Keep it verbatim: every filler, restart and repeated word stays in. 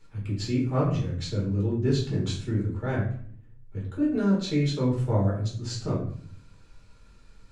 I could see objects at a little distance through the crack, but could not see so far as the stump.